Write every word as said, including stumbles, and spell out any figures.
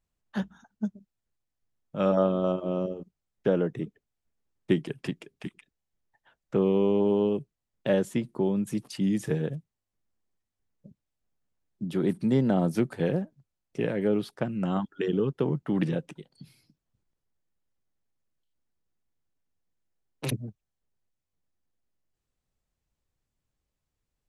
अ, चलो ठीक है, ठीक है, ठीक है, ठीक है। तो ऐसी कौन सी चीज है जो इतनी नाजुक है कि अगर उसका नाम ले लो तो वो टूट जाती है?